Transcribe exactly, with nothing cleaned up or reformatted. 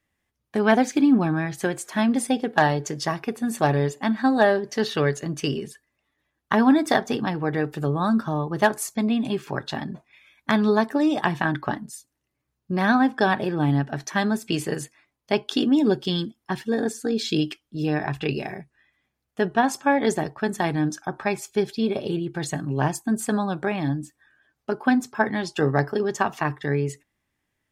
The weather's getting warmer, so it's time to say goodbye to jackets and sweaters and hello to shorts and tees. I wanted to update my wardrobe for the long haul without spending a fortune, and luckily I found Quince. Now I've got a lineup of timeless pieces that keep me looking effortlessly chic year after year. The best part is that Quince items are priced fifty to eighty percent less than similar brands, but Quince partners directly with top factories